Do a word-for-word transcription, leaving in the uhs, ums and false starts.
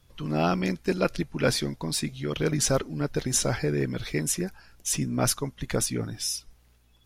Afortunadamente la tripulación consiguió realizar un aterrizaje de emergencia sin más complicaciones.